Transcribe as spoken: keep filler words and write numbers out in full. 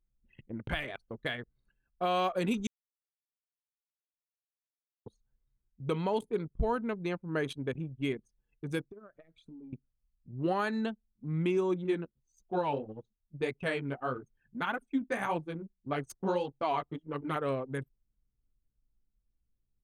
in the past, okay? Uh, and he the most important of the information that he gets is that there are actually one million Skrulls that came to Earth. Not a few thousand, like Skrull thought, because you know, not a that